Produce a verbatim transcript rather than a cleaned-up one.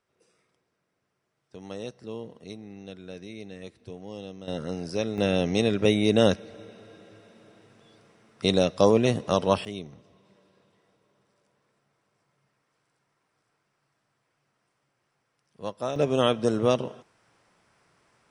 ثم يتلو إن الذين يكتمون ما أنزلنا من البينات إلى قوله الرحيم. وقال ابن عبد البر